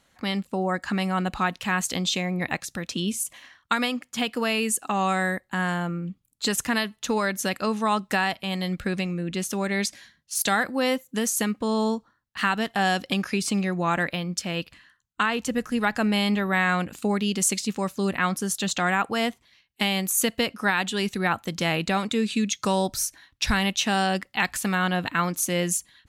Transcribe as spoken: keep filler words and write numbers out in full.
for coming on the podcast and sharing your expertise. Our main takeaways are um, just kind of towards like overall gut and improving mood disorders. Start with the simple habit of increasing your water intake. I typically recommend around forty to sixty-four fluid ounces to start out with, and sip it gradually throughout the day. Don't do huge gulps, trying to chug X amount of ounces